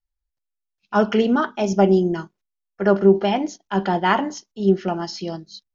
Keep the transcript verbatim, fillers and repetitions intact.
El clima és benigne, però propens a cadarns i inflamacions.